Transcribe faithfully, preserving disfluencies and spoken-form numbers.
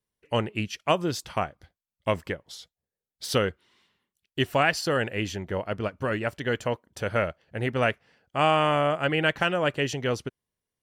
on each other's type of girls. So if I saw an Asian girl, I'd be like, bro, you have to go talk to her. And he'd be like, uh, I mean, I kind of like Asian girls, but